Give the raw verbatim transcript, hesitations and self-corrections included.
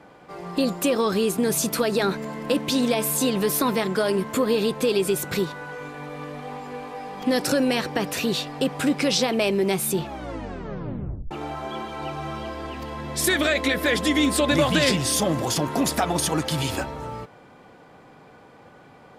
Il terrorise nos citoyens et pille la sylve sans vergogne pour irriter les esprits. Notre mère patrie est plus que jamais menacée. C'est vrai que les flèches divines sont débordées! Les vigiles sombres sont constamment sur le qui-vive.